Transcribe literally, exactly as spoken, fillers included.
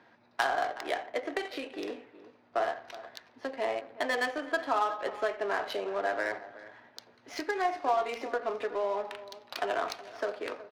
Uh, yeah, it's a bit cheeky, but it's okay. And then this is the top. It's like the matching whatever. Super nice quality, super comfortable. I don't know, so cute.